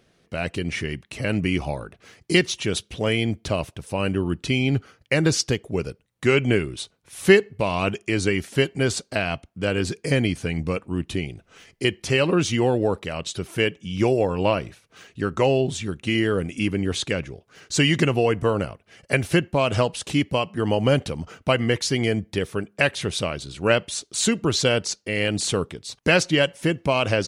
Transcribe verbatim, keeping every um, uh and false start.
Back in shape can be hard. It's just plain tough to find a routine and to stick with it. Good news. Fitbod is a fitness app that is anything but routine. It tailors your workouts to fit your life, your goals, your gear, and even your schedule, so you can avoid burnout. And Fitbod helps keep up your momentum by mixing in different exercises, reps, supersets, and circuits. Best yet, Fitbod has